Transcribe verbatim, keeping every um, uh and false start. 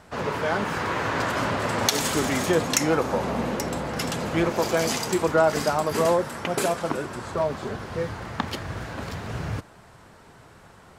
The fence, this would be just beautiful. Beautiful thing. People driving down the road. Watch out for the, the stones here, okay?